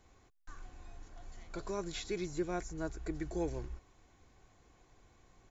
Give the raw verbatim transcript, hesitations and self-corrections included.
как влада а четыре издевается над кобяковым